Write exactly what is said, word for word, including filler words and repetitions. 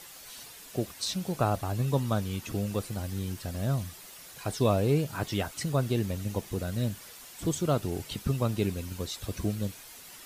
꼭 친구가 많은 것만이 좋은 것은 아니잖아요. 다수와의 아주 얕은 관계를 맺는 것보다는 소수라도 깊은 관계를 맺는 것이 더 좋은 면,